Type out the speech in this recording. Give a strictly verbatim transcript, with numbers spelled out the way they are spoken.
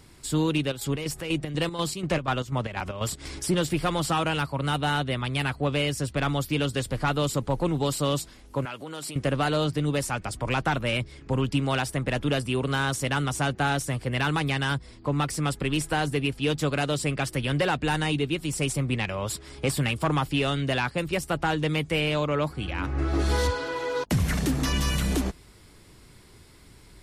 sur y del sureste y tendremos intervalos moderados. Si nos fijamos ahora en la jornada de mañana jueves, esperamos cielos despejados o poco nubosos, con algunos intervalos de nubes altas por la tarde. Por último, las temperaturas diurnas serán más altas en general mañana, con máximas previstas de dieciocho grados en Castellón de la Plana y de dieciséis en Vinaros. Es una información de la Agencia Estatal de Meteorología.